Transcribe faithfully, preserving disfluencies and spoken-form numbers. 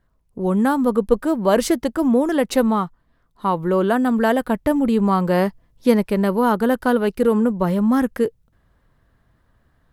ஒண்ணாம் வகுப்புக்கு வருஷத்துக்கு மூணு லட்சமா? அவ்ளோலாம் நம்மளால கட்ட முடியுமாங்க? எனக்கென்னவோ அகலக்கால் வைக்கிறோம்னு பயமா இருக்கு.